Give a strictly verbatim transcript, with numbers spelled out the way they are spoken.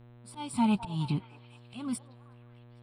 搭載されている エム